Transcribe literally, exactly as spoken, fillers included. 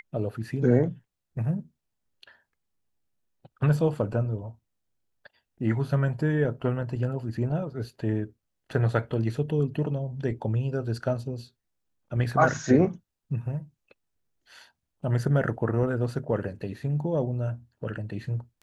a la oficina. Sí. Ujú. Han estado faltando. Y justamente actualmente ya en la oficina, este, se nos actualizó todo el turno de comidas, descansos. A mí se me Ah, sí. recorrió. Ujú. A mí se me recorrió de doce cuarenta y cinco a una cuarenta y cinco.